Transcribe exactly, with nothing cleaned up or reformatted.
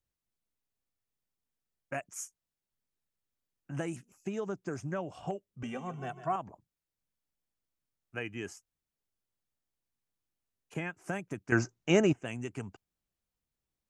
That's, they feel that there's no hope beyond that problem. They just can't think that there's anything that can